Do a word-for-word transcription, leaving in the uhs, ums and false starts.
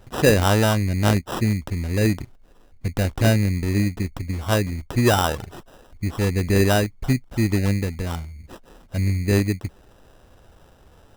say how long the night seemed to Milady, but D'Artagnan believed it to be hardly two hours before the daylight peeped through the window blinds and invaded the